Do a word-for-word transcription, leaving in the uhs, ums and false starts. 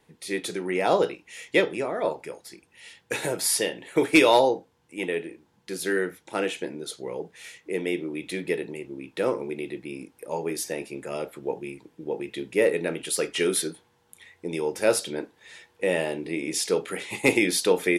to, to the reality. Yeah, we are all guilty of sin. We all, you know, deserve punishment in this world, and maybe we do get it, maybe we don't, and we need to be always thanking God for what we what we do get. And I mean, just like Joseph in the Old Testament, and he's still he's still faithful